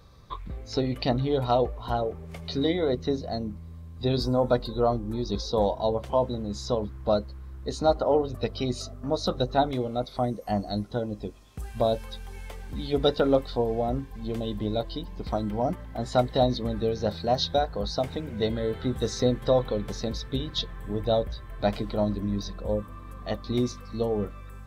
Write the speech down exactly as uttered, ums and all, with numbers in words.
so you can hear how how clear it is, and there's no background music, so our problem is solved. But it's not always the case. Most of the time you will not find an alternative, but you better look for one. You may be lucky to find one, and sometimes when there's a flashback or something, they may repeat the same talk or the same speech without background music, or at least lower.